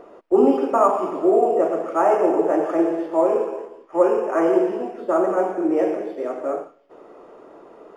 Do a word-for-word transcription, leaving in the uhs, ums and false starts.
Unmittelbar auf die Drohung der Vertreibung unter ein fremdes Volk folgt ein in diesem Zusammenhang bemerkenswerter